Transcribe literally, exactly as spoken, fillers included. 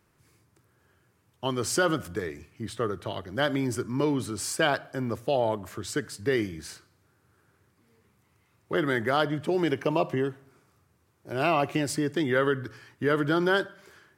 On the seventh day, he started talking. That means that Moses sat in the fog for six days. Wait a minute, God, you told me to come up here, and now I can't see a thing. You ever, you ever done that?